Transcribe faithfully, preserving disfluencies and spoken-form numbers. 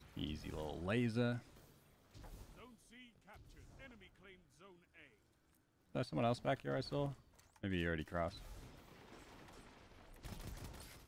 Easy little laser. Zone C captured. Enemy claimed Zone A. There's someone else back here I saw. Maybe you already crossed.